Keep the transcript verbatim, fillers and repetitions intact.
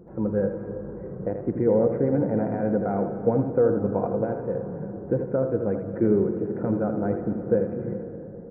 some of the F T P oil treatment, and I added about one third of the bottle. That's it. This stuff is like goo. It just comes out nice and thick.